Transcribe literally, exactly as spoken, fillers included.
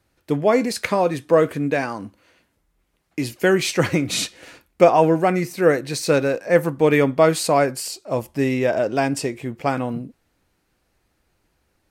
The way this card is broken down is very strange, but I will run you through it just so that everybody on both sides of the uh, Atlantic who plan on